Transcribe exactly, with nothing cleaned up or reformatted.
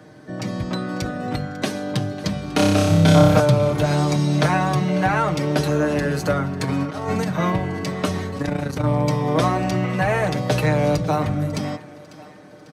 Down, down, down to this dark and lonely hole. There was no one there to care about me.